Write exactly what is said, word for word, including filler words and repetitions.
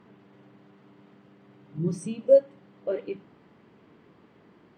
मुसीबत और